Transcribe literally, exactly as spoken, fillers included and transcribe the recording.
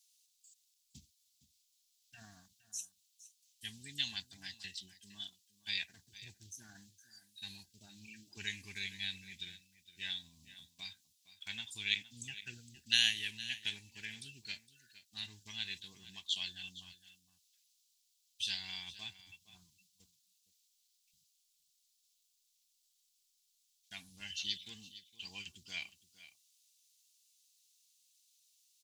Nah, ya mungkin yang mateng aja sih, cuma kayak rebus-rebusan sama kurangin goreng-gorengan gitu yang apa, karena goreng minyak dalam nah ya minyak dalam goreng itu juga ngaruh banget itu lemak, soalnya lemak bisa apa yang enggak sih pun cowok juga